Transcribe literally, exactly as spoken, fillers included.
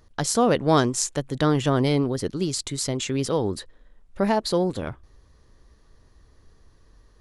I saw at once that the Donjon Inn was at least two centuries old, perhaps older.